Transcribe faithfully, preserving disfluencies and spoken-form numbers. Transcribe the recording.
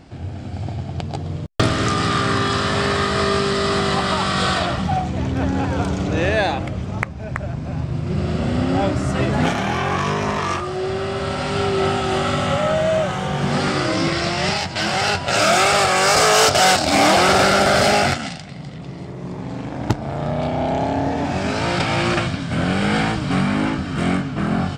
Yeah. That was sick.